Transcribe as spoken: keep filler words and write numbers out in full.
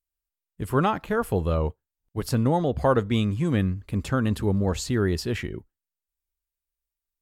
If we're not careful, though, what's a normal part of being human can turn into a more serious issue.